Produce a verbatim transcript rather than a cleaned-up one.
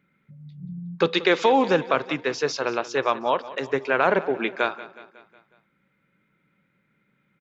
Tot i que fou del partit de Cèsar a la seva mort, es declarà republicà.